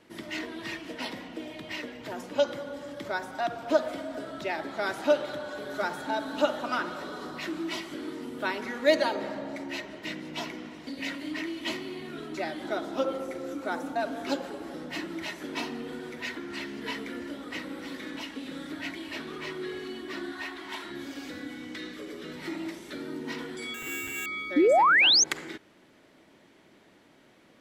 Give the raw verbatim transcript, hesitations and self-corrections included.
Cross, hook, cross, up, hook, jab, cross, hook, cross, up, hook. Come on. Find your rhythm. Jab, cross, hook, cross, up, hook. thirty seconds.